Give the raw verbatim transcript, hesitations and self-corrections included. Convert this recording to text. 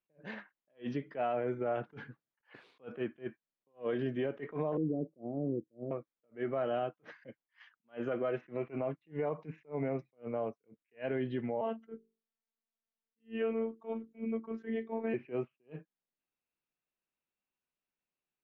É ir de carro, exato. Pô, tem, tem- pô, hoje em dia tem como alugar carro e tal, tá bem barato. Mas agora, se você não tiver a opção mesmo, você fala, não, eu quero ir de moto e eu não, con- não consegui convencer você.